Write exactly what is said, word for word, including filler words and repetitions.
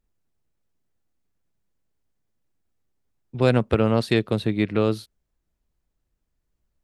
Bueno, pero no, si de conseguirlos